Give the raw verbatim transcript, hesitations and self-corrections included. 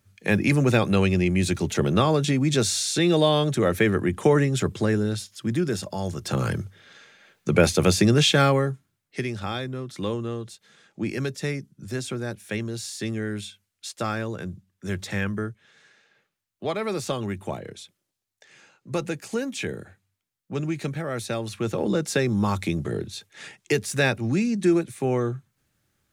And even without knowing any musical terminology, we just sing along to our favorite recordings or playlists. We do this all the time. The best of us sing in the shower, hitting high notes, low notes. We imitate this or that famous singer's style and their timbre, whatever the song requires. But the clincher, when we compare ourselves with, oh, let's say Mockingbirds, it's that we do it for